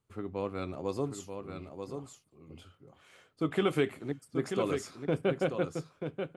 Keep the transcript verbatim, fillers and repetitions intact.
für gebaut werden, aber sonst gebaut werden, aber sonst und, ja. So Killefick, nix, nix Dolles. Nix, nix Dolles.